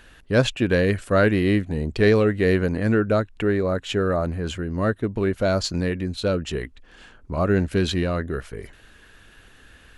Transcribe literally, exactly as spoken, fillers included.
Yesterday, Friday evening, Taylor gave an introductory lecture on his remarkably fascinating subject, modern physiography.